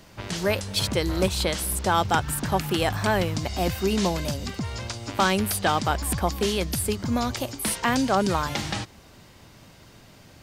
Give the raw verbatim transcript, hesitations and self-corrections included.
Rich, delicious Starbucks coffee at home every morning. Find Starbucks coffee in supermarkets and online.